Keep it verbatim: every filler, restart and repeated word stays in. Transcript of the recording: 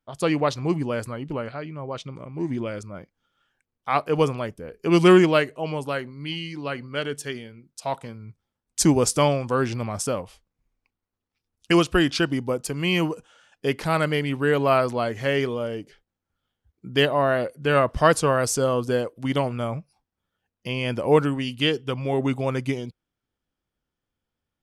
I saw you watching a movie last night. You'd be like, how you know watching a movie last night? I, it wasn't like that. It was literally like almost like me like meditating, talking to a stone version of myself. It was pretty trippy, but to me, it, it kind of made me realize like, hey, like there are there are parts of ourselves that we don't know, and the older we get, the more we're going to get in.